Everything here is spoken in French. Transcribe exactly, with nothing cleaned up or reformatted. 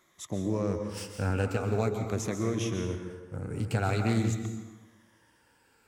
Parce qu'on voit un latéral droit qui passe à gauche euh, et qu'à l'arrivée, il